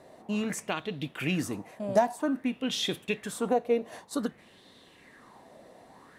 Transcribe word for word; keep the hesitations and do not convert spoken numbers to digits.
yield started decreasing. Mm. That's when people shifted to sugarcane. So the